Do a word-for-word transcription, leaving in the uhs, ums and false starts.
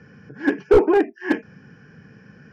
ทำไม